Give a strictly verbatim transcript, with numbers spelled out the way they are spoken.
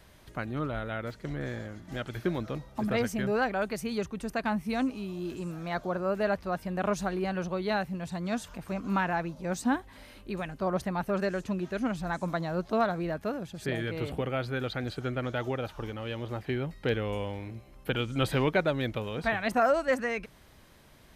española, la verdad es que me, me apetece un montón. Hombre, sin duda, claro que sí. Yo escucho esta canción y, y me acuerdo de la actuación de Rosalía en Los Goya hace unos años, que fue maravillosa. Y bueno, todos los temazos de Los Chunguitos nos han acompañado toda la vida a todos. O sea sí, de que... tus juergas de los años setenta no te acuerdas porque no habíamos nacido, pero, pero nos evoca también todo eso. Pero han estado desde...